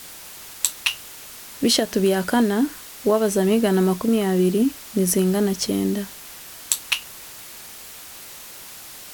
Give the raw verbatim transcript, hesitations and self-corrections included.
bishatu byakana wabazamo igana makumyabiri nizingana cyenda.